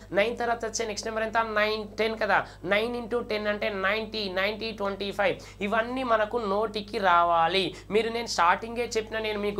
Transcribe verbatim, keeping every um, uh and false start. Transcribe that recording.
nine తర్వాత వచ్చే next number ఎంత నైన్ టెన్ కదా నైన్ ఇంటూ టెన్ అంటే నైంటీ నైంటీ ట్వంటీ ఫైవ్ ఇవన్నీ మనకు నోటికి రావాలి మీరు నేను స్టార్టింగే చెప్పిన నేను మీకు